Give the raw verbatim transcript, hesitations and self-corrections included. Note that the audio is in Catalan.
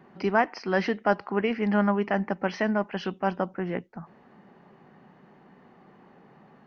motivats, l'ajut pot cobrir fins a un vuitanta per cent del pressupost del projecte.